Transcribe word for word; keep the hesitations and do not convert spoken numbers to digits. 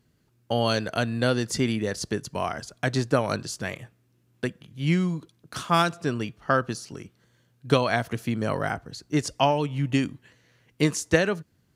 on another titty that spits bars. I just don't understand. Like, you constantly, purposely go after female rappers. It's all you do. Instead of